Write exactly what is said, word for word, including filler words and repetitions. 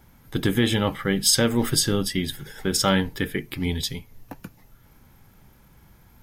The division operates several facilities for the scientific community.